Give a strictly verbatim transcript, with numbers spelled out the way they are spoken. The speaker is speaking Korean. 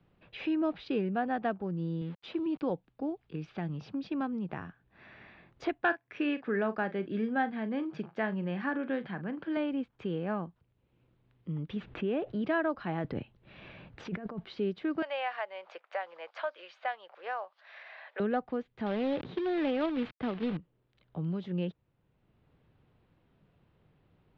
쉼 없이 일만 하다 보니 취미도 없고 일상이 심심합니다. 쳇바퀴 굴러가듯 일만 하는 직장인의 하루를 담은 플레이리스트예요. 음, 비스트의 일하러 가야 돼. 지각 없이 출근해야 하는 직장인의 첫 일상이고요. 롤러코스터의 힘을 내요 미스터 김. 업무 중에